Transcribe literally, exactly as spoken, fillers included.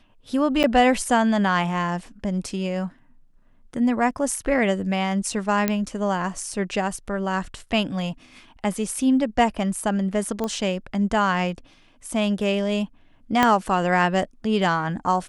He will be a better son than I have been to you." Then the reckless spirit of the man surviving to the last, Sir Jasper laughed faintly as he seemed to beckon some invisible shape, and died, saying gaily, "Now, Father Abbot, lead on. I'll